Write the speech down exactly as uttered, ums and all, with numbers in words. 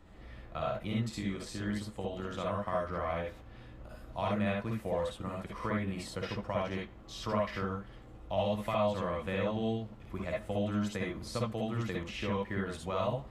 uh, into a series of folders on our hard drive uh, automatically for us. We don't have to create any special project structure. All the files are available. If we had folders, they subfolders, they would show up here as well.